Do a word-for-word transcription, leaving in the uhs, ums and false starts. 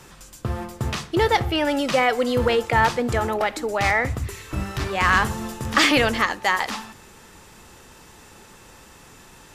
You know that feeling you get when you wake up and don't know what to wear? Yeah, I don't have that.